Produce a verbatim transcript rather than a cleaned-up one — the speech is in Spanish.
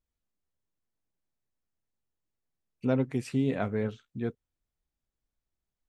Claro que sí. A ver, yo